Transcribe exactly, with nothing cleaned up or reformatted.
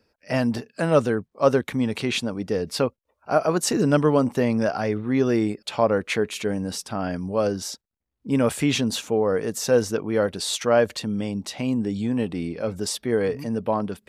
and another other communication that we did. So I, I would say the number one thing that I really taught our church during this time was, you know, Ephesians four, it says that we are to strive to maintain the unity of the Spirit in the bond of